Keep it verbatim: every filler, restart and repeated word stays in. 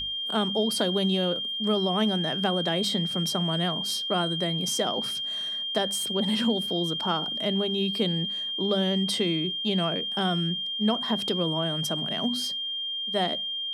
um, also when you're relying on that validation from someone else rather than yourself, that's when it all falls apart. And when you can learn to, you know, um, not have to rely on someone else, that